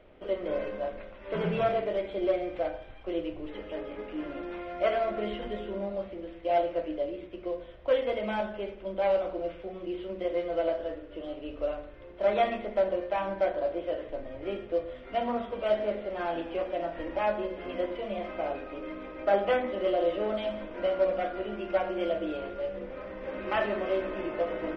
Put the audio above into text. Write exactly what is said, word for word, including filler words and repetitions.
Sono piene per eccellenza quelle di Curcio Franceschini. Erano cresciute su un humus industriale capitalistico, quelle delle Marche spuntavano come funghi su un terreno dalla tradizione agricola. Tra gli anni settanta e ottanta, tra Pesaro e San Benedetto, vengono scoperti arsenali, fioccano attentati, intimidazioni e assalti. Dal ventre della regione vengono partoriti i capi della B R. Mario Moretti riporta